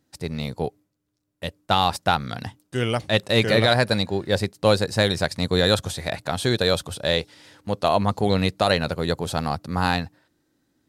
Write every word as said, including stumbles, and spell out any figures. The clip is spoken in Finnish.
niinku, että taas tämmönen. Kyllä. Et ei, kyllä. Eikä lähdetä niinku, ja sitten toisen sen lisäksi, niinku, ja joskus siihen ehkä on syytä, joskus ei, mutta olen kuullut niitä tarinoita, kun joku sanoo, että mä en,